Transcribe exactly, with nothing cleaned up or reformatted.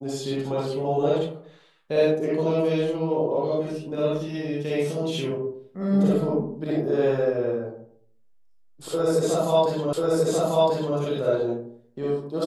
nesse jeito mais romântico, é, é quando eu vejo alguma coisa nela que, que é infantil. Então, tipo, Hum, brin- é, essa falta de, ma- essa falta de maturidade, né? Eu, eu